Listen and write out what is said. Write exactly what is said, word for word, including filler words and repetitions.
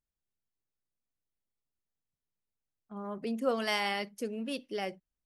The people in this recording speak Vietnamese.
Ờ, bình thường là trứng vịt là